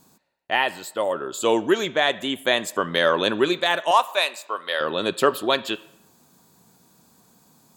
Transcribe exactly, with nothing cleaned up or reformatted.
as a starter. So really bad defense for Maryland, really bad offense for Maryland. The Terps went to